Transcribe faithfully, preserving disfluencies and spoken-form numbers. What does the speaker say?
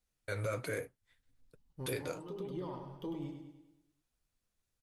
人的，对对的。哦，都一样，都一